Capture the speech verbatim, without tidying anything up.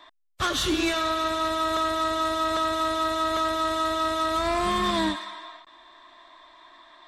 Asia